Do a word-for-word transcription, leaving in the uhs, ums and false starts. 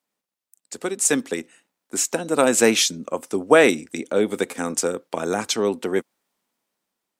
To put it simply, the standardization of the way the over-the-counter bilateral derivative